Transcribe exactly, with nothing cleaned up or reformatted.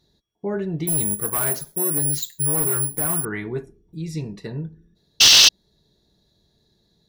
Horden Dean provides Horden's northern boundary with Easington.